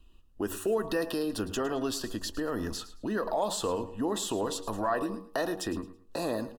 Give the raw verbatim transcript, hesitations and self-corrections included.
With four decades of journalistic experience, we are also your source of writing, editing, and